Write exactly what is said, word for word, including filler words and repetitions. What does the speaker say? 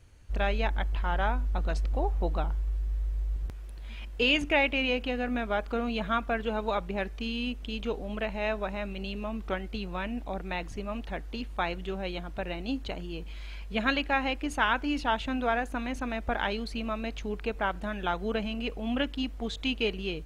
सत्रह या अठारह अगस्त को होगा। एज क्राइटेरिया की अगर मैं बात करूं, यहाँ पर जो है वो अभ्यर्थी की जो उम्र है वह है मिनिमम इक्कीस और मैक्सिमम पैंतीस जो है यहाँ पर रहनी चाहिए। यहाँ लिखा है कि साथ ही शासन द्वारा समय समय पर आयु सीमा में छूट के प्रावधान लागू रहेंगे। उम्र की पुष्टि के लिए